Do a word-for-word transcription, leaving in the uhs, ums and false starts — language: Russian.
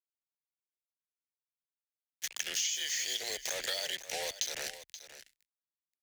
включи фильмы про гарри поттера